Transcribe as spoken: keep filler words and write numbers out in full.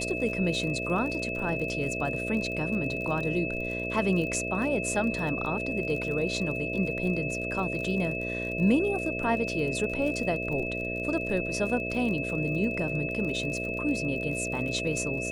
of the commissions granted to privateers by the French government at Guadeloupe, having expired sometime after the declaration of the independence of Cartagena, many of the privateers repaired to that port for the purpose of obtaining from the new government commissions for cruising against Spanish vessels.